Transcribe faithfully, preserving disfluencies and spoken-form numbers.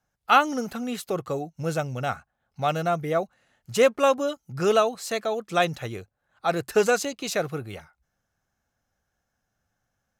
आं नोंथांनि स्ट'रखौ मोजां मोना मानोना बेयाव जेब्लाबो गोलाव चेकआउट लाइन थायो आरो थोजासे केशियारफोर गैया।